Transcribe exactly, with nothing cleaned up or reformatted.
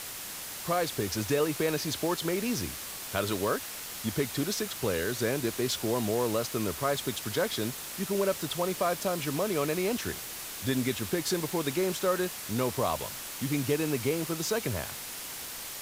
Prize Picks is daily fantasy sports made easy. How does it work? You pick two to six players, and if they score more or less than their Prize Picks projection, you can win up to twenty-five times your money on any entry. Didn't get your picks in before the game started? No problem. You can get in the game for the second half.